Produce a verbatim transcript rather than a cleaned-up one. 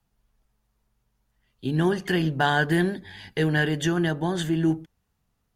Inoltre il Baden è una regione a buon sviluppo